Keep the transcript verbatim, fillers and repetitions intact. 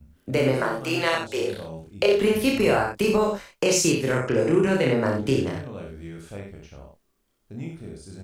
de memantina bir. El principio activo es hidrocloruro de memantina.